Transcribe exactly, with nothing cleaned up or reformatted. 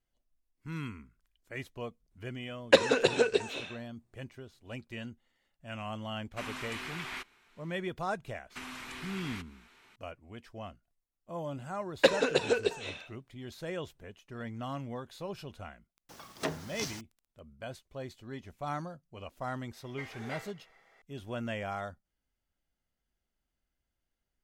Hmm. Facebook, Vimeo, YouTube, Instagram, Pinterest, LinkedIn, an online publication, or maybe a podcast. Hmm. But which one? Oh, and how receptive is this age group to your sales pitch during non-work social time? And maybe the best place to reach a farmer with a farming solution message is when they are